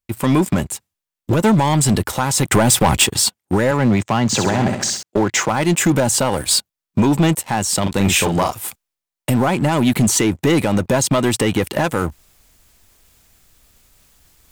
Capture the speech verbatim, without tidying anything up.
for movement. Whether mom's into classic dress watches, rare and refined ceramics, or tried and true bestsellers, Movement has something she'll love. And right now you can save big on the best Mother's Day gift ever